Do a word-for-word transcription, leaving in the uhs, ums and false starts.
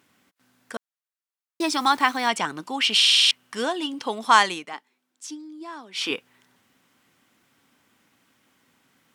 今天熊猫太后要讲的故事是格林童话里的金钥匙。